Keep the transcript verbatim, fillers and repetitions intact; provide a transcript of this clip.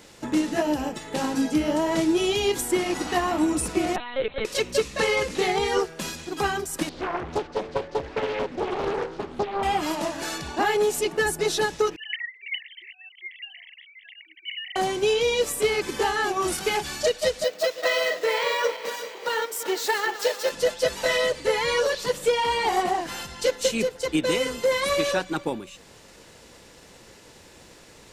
Беда там, где они всегда успеют. Чик-чик-пи-бил, вам спешат. Они всегда спешат туда. Они всегда успеют. Чик-чик-чик-чик-пи-бил, вам спешат. Чик-чик-чик-чик-пи-бил, лучше всех. Чип и Дейл спешат на помощь.